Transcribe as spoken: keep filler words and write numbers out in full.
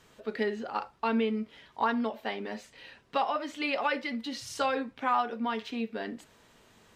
because I, I mean, I'm not famous. But obviously I'm just so proud of my achievements.